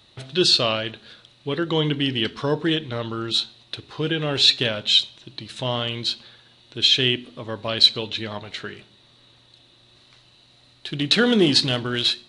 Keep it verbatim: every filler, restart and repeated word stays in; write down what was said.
have to decide what are going to be the appropriate numbers to put in our sketch that defines the shape of our bicycle geometry. To determine these numbers,